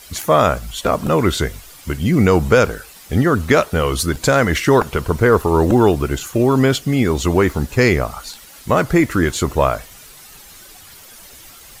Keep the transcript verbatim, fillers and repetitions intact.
It's fine, stop noticing. But you know better. And your gut knows that time is short to prepare for a world that is four missed meals away from chaos. My Patriot Supply.